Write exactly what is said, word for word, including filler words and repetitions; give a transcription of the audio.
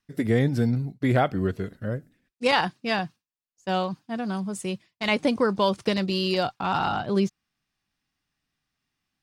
take the gains and be happy with it, right? Yeah, yeah. So I don't know. We'll see. And I think we're both going to be uh, at least